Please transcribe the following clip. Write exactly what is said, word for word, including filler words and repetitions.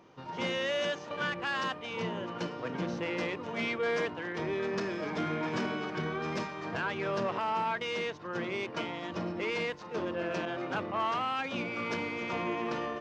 Just like I did when you said we were through. Now your heart is breaking, it's good enough for you.